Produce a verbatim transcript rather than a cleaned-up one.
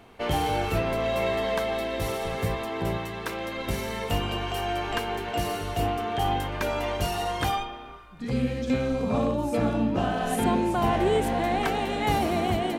Did you hold somebody, somebody's hand?